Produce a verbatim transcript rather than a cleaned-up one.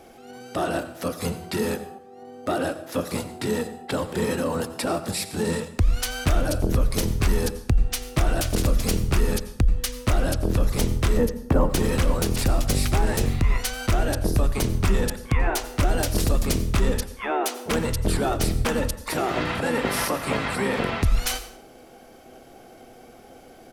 Buy that fucking dip, buy that fucking dip, dump it on the top and split. Buy that fucking dip, buy that fucking dip, buy that fucking dip, dump it on the top and split. Buy that fucking dip, buy that fucking dip. When it drops, you better cop, let it fucking grip.